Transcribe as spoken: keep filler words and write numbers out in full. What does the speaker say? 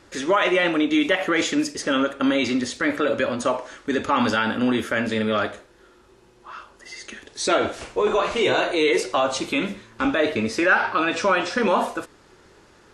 Because right at the end, when you do your decorations, it's going to look amazing. Just sprinkle a little bit on top with the Parmesan, and all your friends are going to be like, wow, this is good. So, what we've got here is our chicken and bacon. You see that? I'm going to try and trim off the